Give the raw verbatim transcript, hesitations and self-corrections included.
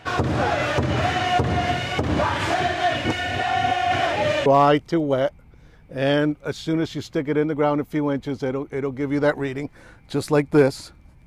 Dry to wet, and as soon as you stick it in the ground a few inches, it'll it'll give you that reading, just like this.